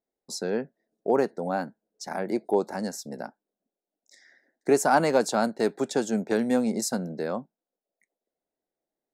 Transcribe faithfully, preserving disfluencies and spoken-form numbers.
옷을 오랫동안 잘 입고 다녔습니다. 그래서 아내가 저한테 붙여준 별명이 있었는데요.